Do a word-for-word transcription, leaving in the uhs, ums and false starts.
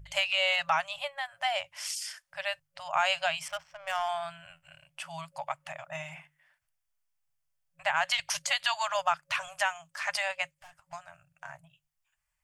되게 많이 했는데 그래도 아이가 있었으면 좋을 것 같아요. 네. 근데 아직 구체적으로 막 당장 가져야겠다 그거는 아니.